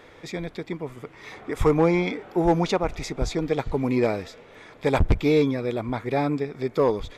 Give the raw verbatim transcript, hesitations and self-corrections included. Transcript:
En este tiempo fue, fue muy, hubo mucha participación de las comunidades, de las pequeñas, de las más grandes, de todos.